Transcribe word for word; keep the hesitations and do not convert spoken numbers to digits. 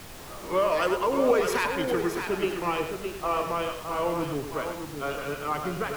Well, I'm always happy to, to meet my uh, my, my honourable friend, uh, and I congratulate